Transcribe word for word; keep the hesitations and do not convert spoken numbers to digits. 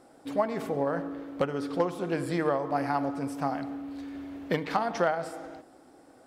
twenty-four, but it was closer to zero by Hamilton's time. In contrast,